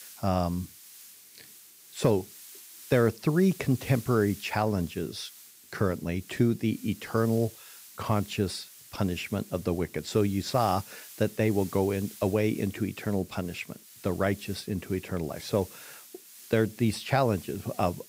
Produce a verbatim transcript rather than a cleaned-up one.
Um, so there are three contemporary challenges currently to the eternal conscious punishment of the wicked. So you saw that they will go in away into eternal punishment, the righteous into eternal life. So there are these challenges of